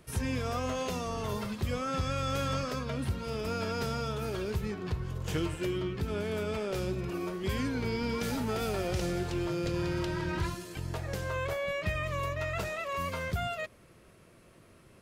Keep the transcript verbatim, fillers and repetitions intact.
Siyah gözlerin çözülen bilmece.